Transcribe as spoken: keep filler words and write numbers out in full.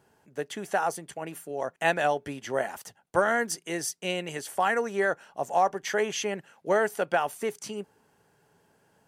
the two thousand twenty-four M L B draft. Burns is in his final year of arbitration, worth about fifteen